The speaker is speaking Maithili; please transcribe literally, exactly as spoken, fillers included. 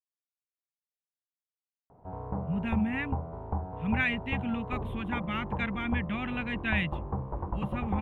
मुदा मैम, हमरा एतेक लोकक सोझा बात करबा में डर लगैत अछि। ओ सब